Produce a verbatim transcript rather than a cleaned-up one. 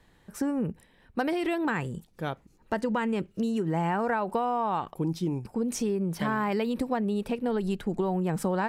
ซึ่งมันไม่ใช่เรื่องใหม่ครับปัจจุบันเนี่ยมีอยู่แล้วเราก็คุ้นชินคุ้นชินใช่และยิ่งทุกวันนี้เทคโนโลยีถูกลงอย่างโซลา